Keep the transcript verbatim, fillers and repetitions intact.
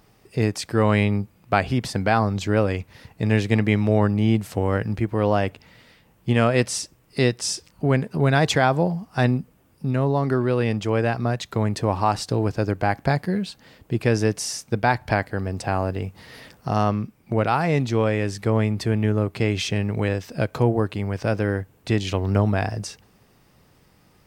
it's growing by heaps and bounds, really, and there's going to be more need for it. And people are like, you know, it's it's when when I travel, I no longer really enjoy that much going to a hostel with other backpackers because it's the backpacker mentality. Um, what I enjoy is going to a new location with a co-working with other digital nomads.